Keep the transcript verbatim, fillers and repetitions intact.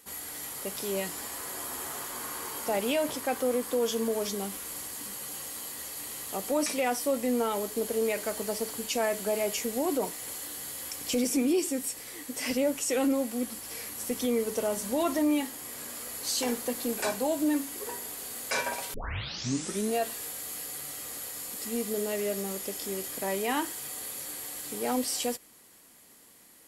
такие тарелки, которые тоже можно. А после, особенно, вот, например, как у нас отключают горячую воду, через месяц тарелки все равно будут с такими вот разводами, с чем-то таким подобным. Например, вот видно, наверное, вот такие вот края. Я вам сейчас